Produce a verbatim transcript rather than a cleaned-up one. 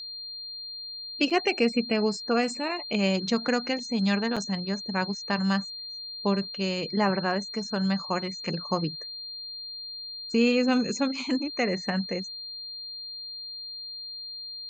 Fíjate que si te gustó esa, eh, yo creo que El Señor de los Anillos te va a gustar más, porque la verdad es que son mejores que El Hobbit. Sí, son, son bien interesantes.